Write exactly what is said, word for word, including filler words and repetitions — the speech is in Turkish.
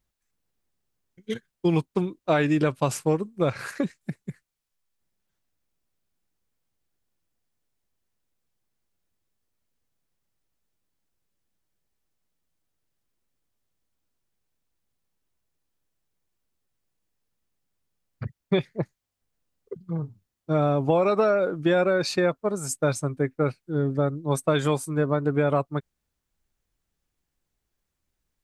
Unuttum I D ile pasaportu da. Ee, bu arada bir ara şey yaparız istersen tekrar. Ee, ben nostalji olsun diye ben de bir ara atmak